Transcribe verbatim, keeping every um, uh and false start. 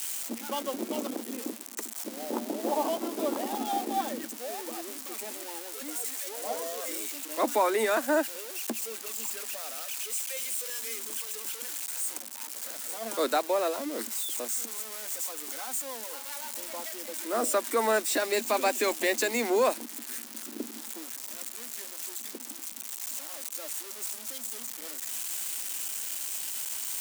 Falta, falta aqui. Olha o Paulinho, ó. Esse peito de frango aí, vou fazer uma coleção. Ô, dá bola lá, mano. Só... Você faz o graça ou bater daqui? Não, só porque eu chamei ele pra bater o pente, animou. É, desafio dos trinta e seis pênaltis.